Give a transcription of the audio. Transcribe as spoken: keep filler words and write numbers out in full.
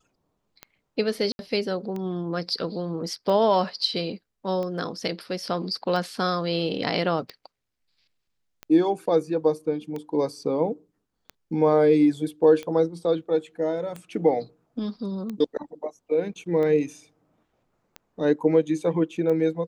E você já fez algum, ati- algum esporte? Ou não? Sempre foi só musculação e aeróbico? Eu fazia bastante musculação, mas o esporte que eu mais gostava de praticar era futebol. Uhum. Jogava bastante, mas aí, como eu disse, a rotina mesmo